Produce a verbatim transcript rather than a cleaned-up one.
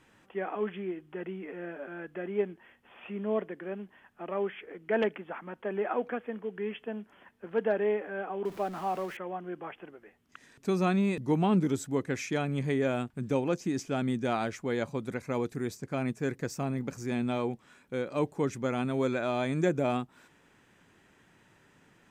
تیا اوجی دری درین سینور دگرن روش گلکی زحمت لی او کسین کو گیشتن و داره اوروپا نها روشوان و باشتر ببه. تو زانی گمان درست بو کشیانی هیا دولتی اسلامی داعش و یا خود رخراو توریستکانی تر کسانک بخزیاناو او کوچبرانه ولا آینده دا